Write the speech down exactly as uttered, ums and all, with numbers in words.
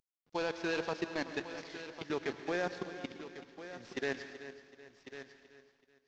pueda acceder fácilmente y lo que pueda subir en silencio.